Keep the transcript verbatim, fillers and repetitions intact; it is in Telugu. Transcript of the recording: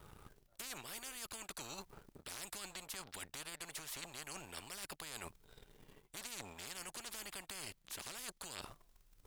ఈ మైనర్ అకౌంట్కు బ్యాంకు అందించే వడ్డీ రేటును చూసి నేను నమ్మలేకపోయాను. ఇది నేను అనుకున్న దానికంటే చాలా ఎక్కువ.